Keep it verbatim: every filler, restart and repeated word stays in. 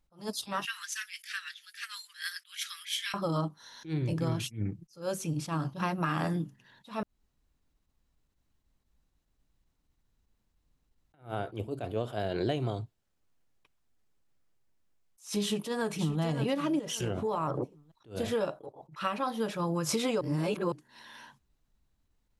从那个群聊上往下面看嘛，就能看到我们很多城市啊和那嗯个嗯嗯所有景象，就还蛮就还啊，你会感觉很累吗？其实真的挺累的，因为它那个斜是，坡啊，就对，是我爬上去的时候，我其实有人有